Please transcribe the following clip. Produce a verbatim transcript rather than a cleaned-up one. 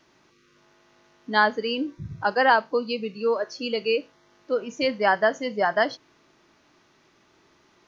नाजरीन, अगर आपको ये वीडियो अच्छी लगे तो इसे ज़्यादा से ज़्यादा